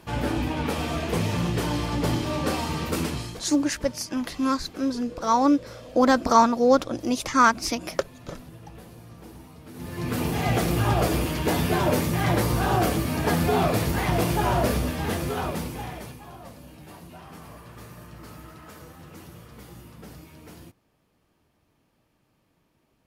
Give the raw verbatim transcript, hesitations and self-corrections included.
Zugespitzten Knospen sind braun oder braunrot und nicht harzig.